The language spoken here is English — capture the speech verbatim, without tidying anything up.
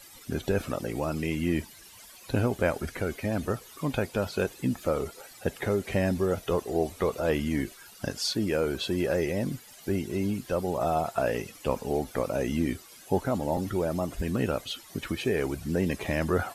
There's definitely one near you. To help out with CoCanberra, contact us at info at co canberra dot org dot a u. That's C O C A N B E R R A dot org dot a u. Or come along to our monthly meetups, which we share with NINA Canberra